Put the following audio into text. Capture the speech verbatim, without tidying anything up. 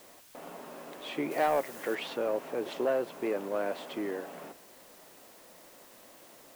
She outed herself as lesbian last year.